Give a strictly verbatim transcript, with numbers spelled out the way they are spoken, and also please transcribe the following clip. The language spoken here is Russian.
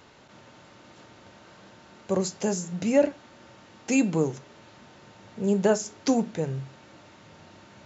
просто сбер ты был недоступен